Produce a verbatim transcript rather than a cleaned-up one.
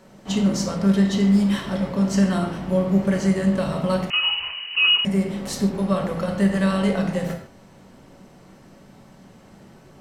činu svatořečení a dokonce na volbu prezidenta Havla, kdy vstupoval do katedrály a kde